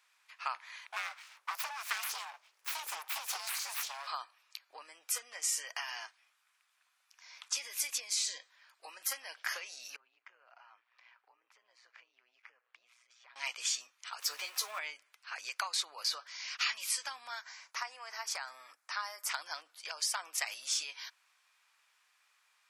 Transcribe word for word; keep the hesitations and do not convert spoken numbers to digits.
好，那我真的发现借着这件事情哈，我们真的是呃，借着这件事，我们真的可以有一个呃，我们真的是可以有一个彼此相爱的心。好，昨天钟儿好也告诉我说，啊，你知道吗？他因为他想，他常常要上载一些。